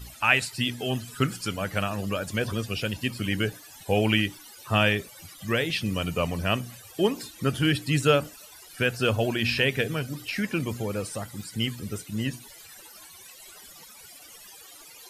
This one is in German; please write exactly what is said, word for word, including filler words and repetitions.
Ice-Tea und fünfzehn Mal, keine Ahnung, ob da eins mehr drin ist, wahrscheinlich dir zuliebe, Holy Hydration, meine Damen und Herren. Und natürlich dieser fette Holy Shaker, immer gut schütteln, bevor er das sagt und sneeft und das genießt.